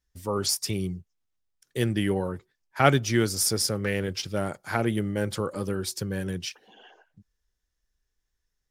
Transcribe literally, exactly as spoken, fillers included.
diverse team in the org. How did you as a C I S O manage that? How do you mentor others to manage